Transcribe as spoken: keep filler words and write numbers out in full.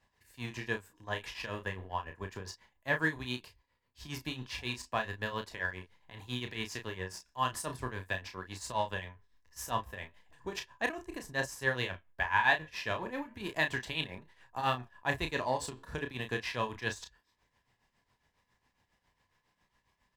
fugitive-like show they wanted, which was every week he's being chased by the military, and he basically is on some sort of venture. He's solving something, which I don't think is necessarily a bad show, and it would be entertaining. Um, I think it also could have been a good show just